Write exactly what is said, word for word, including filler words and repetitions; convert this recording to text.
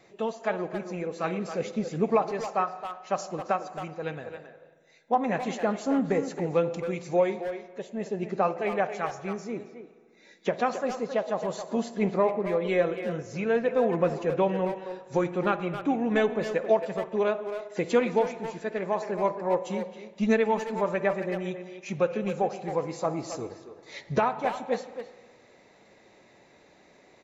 toți care locuiți în Ierusalim să știți lucrul acesta și ascultați cuvintele mele. Oamenii aceștia nu sunt beți cum vă închipuiți voi, căci nu este decât al treilea ceas din zi. Și aceasta este ceea ce a fost spus prin prorocul Ioel: în zilele de pe urmă, zice Domnul, voi turna din Duhul meu peste orice făptură, feciorii voștri și fetele voastre vor proroci, tinerii voștri vor vedea vedenii și bătrânii voștri vor visa visuri. Da, chiar și pe